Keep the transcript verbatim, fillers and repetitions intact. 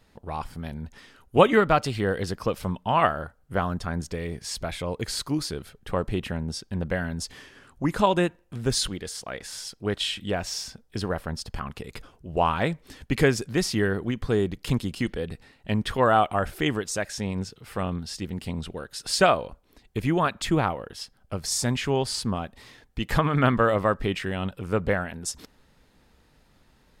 Rothman. What you're about to hear is a clip from our Valentine's Day special exclusive to our patrons in the Barrens. We called it The Sweetest Slice, which, yes, is a reference to pound cake. Why? Because this year we played Kinky Cupid and tore out our favorite sex scenes from Stephen King's works. So, if you want two hours of sensual smut, become a member of our Patreon, The Barrens.